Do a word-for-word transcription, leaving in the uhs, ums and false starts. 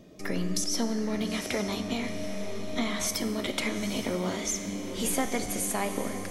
Screams. So one morning after a nightmare, I asked him what a Terminator was. He said that it's a cyborg.